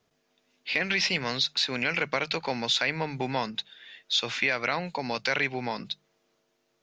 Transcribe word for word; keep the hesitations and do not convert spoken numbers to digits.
Henry Simmons se unió al reparto como Simon Beaumont, Sophia Brown como Terry Beaumont.